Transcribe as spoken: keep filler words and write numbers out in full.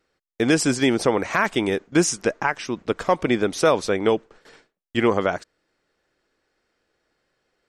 And this isn't even someone hacking it. This is the actual the company themselves saying, nope, you don't have access.